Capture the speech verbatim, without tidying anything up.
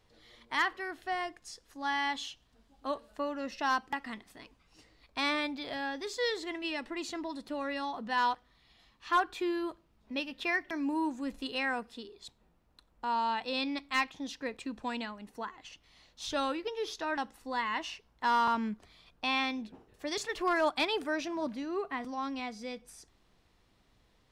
After Effects, Flash, oh, Photoshop, that kind of thing. And uh, this is going to be a pretty simple tutorial about how to make a character move with the arrow keys uh, in ActionScript two point oh in Flash. So you can just start up Flash, um, and for this tutorial, any version will do as long as it's